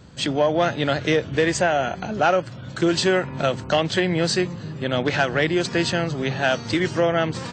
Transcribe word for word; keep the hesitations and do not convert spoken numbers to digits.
Chihuahua, you know, it, there is a, a lot of culture of country music. You know, we have radio stations, we have T V programs.